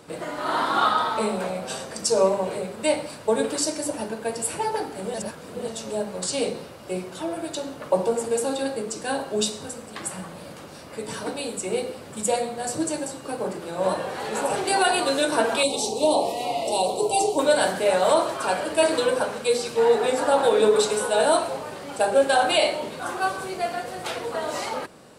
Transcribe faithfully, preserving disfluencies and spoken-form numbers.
네. 네, 그쵸. 네, 근데 머리부터 시작해서 발끝까지 사람한테는 가장 중요한 것이 네, 컬러를 좀 어떤 색을 써줘야 될지가 오십 퍼센트 이상이에요. 그 다음에 이제 디자인이나 소재가 속하거든요. 그래서 상대방의 눈을 감게 해주시고요. 자, 끝까지 보면 안 돼요. 자, 끝까지 눈을 감고 계시고 왼손 한번 올려보시겠어요? 자, 그런 다음에